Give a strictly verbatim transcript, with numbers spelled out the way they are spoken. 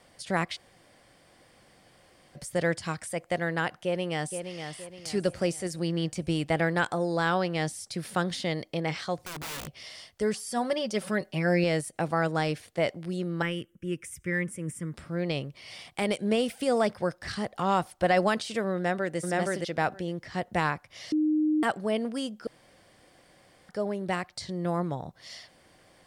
distractions that are toxic, that are not getting us, getting us getting to us, the places we need to be, that are not allowing us to function in a healthy way. There's so many different areas of our life that we might be experiencing some pruning, and it may feel like we're cut off, but I want you to remember this remember message about being cut back, that when we go going back to normal,